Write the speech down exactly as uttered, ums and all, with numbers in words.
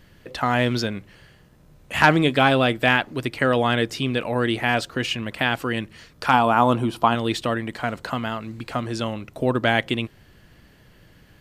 at times, and having a guy like that with a Carolina team that already has Christian McCaffrey and Kyle Allen, who's finally starting to kind of come out and become his own quarterback, getting